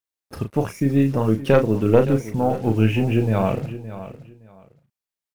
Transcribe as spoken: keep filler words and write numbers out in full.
poursuivi dans le cadre de l'adossement au régime général.